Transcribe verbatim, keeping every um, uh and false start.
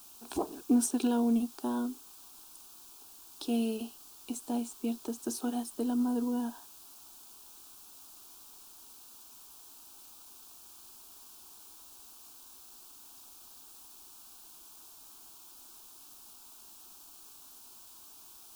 no ser la única que está despierta a estas horas de la madrugada.